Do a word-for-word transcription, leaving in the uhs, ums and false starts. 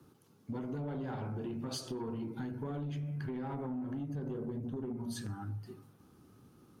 Guardava gli alberi, i pastori, ai quali creava una vita di avventure emozionanti.